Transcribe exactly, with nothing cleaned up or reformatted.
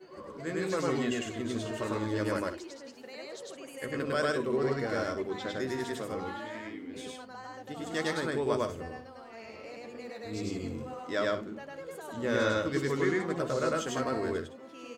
Δεν είναι εφαρμογές που κίνησαν στην εφαρμογή για Mac. Έχουν πάρει τον κώδικα από τις αντίστοιχες εφαρμογές και έχει φτιάξει ένα υπόβαθρο η Apple για να διευκολύνει μεταφορά του σε macOS.